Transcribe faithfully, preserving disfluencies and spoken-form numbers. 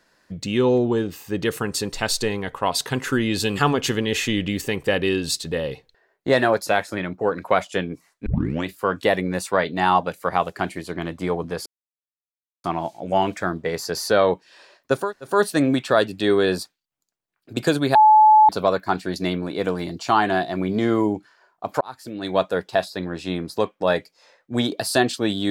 deal with the difference in testing across countries? And how much of an issue do you think that is today? Yeah, no, it's actually an important question, not only for getting this right now, but for how the countries are going to deal with this on a, a long-term basis. So the first, the first thing we tried to do is, because we have of other countries, namely Italy and China, and we knew approximately what their testing regimes looked like, we essentially used